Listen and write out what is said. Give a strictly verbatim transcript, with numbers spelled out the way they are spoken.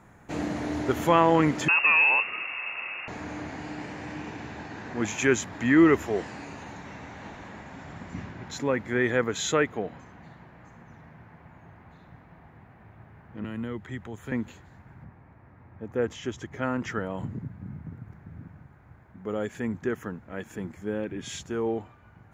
The following two was just beautiful. It's like they have a cycle. And I know people think that that's just a contrail, but I think different. I think that is still